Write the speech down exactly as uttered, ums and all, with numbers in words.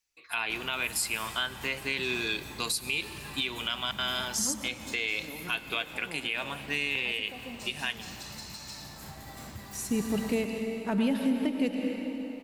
Hay una versión antes del dos mil y una más este, actual. Creo que lleva más de diez años. Sí, porque había gente que